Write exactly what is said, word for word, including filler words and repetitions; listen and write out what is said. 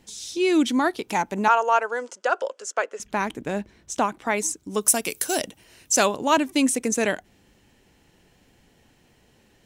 huge market cap and not a lot of room to double, despite this fact that the stock price looks like it could. So a lot of things to consider.